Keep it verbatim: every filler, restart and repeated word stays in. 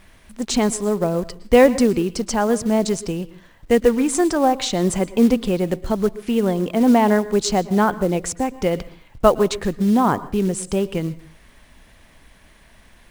The Chancellor wrote their duty to tell His Majesty that the recent elections had indicated the public feeling in a manner which had not been expected, but which could not be mistaken.